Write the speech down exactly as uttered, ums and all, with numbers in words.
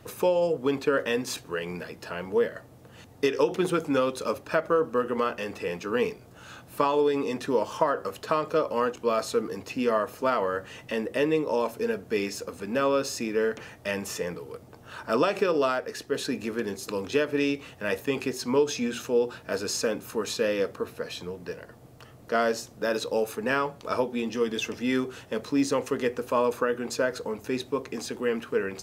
fall, winter, and spring nighttime wear. It opens with notes of pepper, bergamot, and tangerine, following into a heart of tonka, orange blossom, and tiara flower, and ending off in a base of vanilla, cedar, and sandalwood. I like it a lot, especially given its longevity, and I think it's most useful as a scent for, say, a professional dinner. Guys, that is all for now. I hope you enjoyed this review, and please don't forget to follow Fragrance X on Facebook, Instagram, Twitter, and